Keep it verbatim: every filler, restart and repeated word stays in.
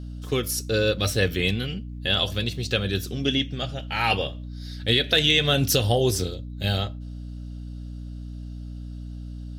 kurz äh, was erwähnen, ja, auch wenn ich mich damit jetzt unbeliebt mache, aber ich habe da hier jemanden zu Hause, ja.